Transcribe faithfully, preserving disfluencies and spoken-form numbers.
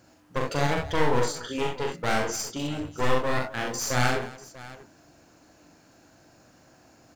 The character was created by Steve Gerber and Sal